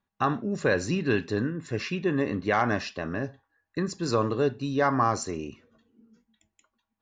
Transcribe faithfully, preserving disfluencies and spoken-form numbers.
Am Ufer siedelten verschiedene Indianerstämme, insbesondere die Yamasee.